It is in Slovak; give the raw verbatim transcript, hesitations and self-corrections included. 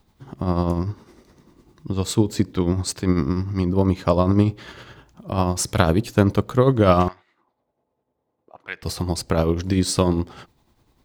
uh, zo súcitu s tými dvomi chalanmi uh, spraviť tento krok a, a preto som ho spravil. Vždy som